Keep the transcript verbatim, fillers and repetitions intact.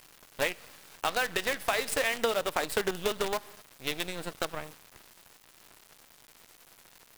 Right. अगर digit five से and हो रहा तो फाइव से डिविजिबल तो हुआ, ये भी नहीं हो सकता प्राइम।